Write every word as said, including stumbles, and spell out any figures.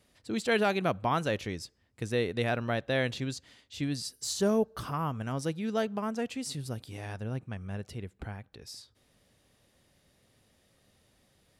So we started talking about bonsai trees because they, they had them right there. And she was she was so calm. And I was like, you like bonsai trees? She was like, yeah, they're like my meditative practice.